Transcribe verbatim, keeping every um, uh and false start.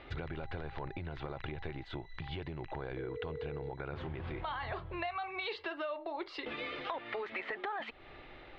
Zgrabila telefon i nazvala prijateljicu, jedinu koja joj u tom trenu mogla razumjeti. Majo, nemam ništa za obući. Opusti se, donosi...